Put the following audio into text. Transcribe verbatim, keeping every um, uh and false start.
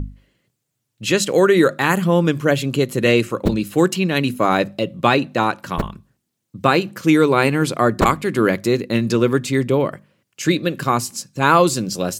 Just order your at-home impression kit today for only fourteen ninety-five at Byte dot com. Byte clear liners are doctor-directed and delivered to your door. Treatment costs thousands less